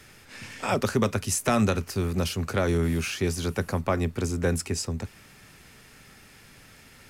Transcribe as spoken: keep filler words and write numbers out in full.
A to chyba taki standard w naszym kraju już jest, że te kampanie prezydenckie są tak